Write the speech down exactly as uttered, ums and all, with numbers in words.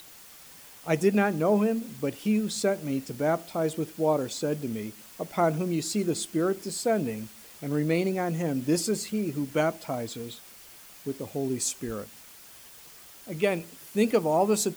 I did not know him, but he who sent me to baptize with water said to me, upon whom you see the Spirit descending and remaining on him, this is he who baptizes with the Holy Spirit. Again, think of all this